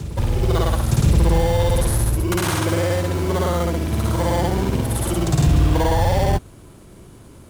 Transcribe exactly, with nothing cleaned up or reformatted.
Wenn man kommt,